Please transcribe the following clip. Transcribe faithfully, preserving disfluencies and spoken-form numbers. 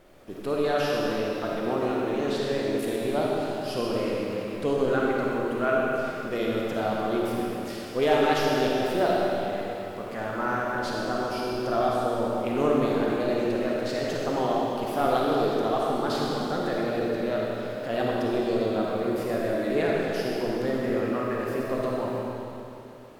Victoria, sobre el patrimonio almeriense, en definitiva, sobre todo el ámbito cultural de nuestra provincia. Hoy además es un día especial, porque además presentamos un trabajo enorme a nivel editorial que se ha hecho. Estamos quizá hablando del trabajo más importante a nivel editorial que hayamos tenido en la provincia de Almería. Es un compendio enorme de cinco tomos